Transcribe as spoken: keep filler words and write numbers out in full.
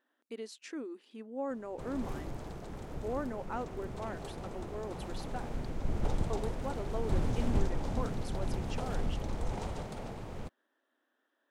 It is true he wore no ermine, bore no outward marks of a world's respect, but with what a load of inward importance was he charged?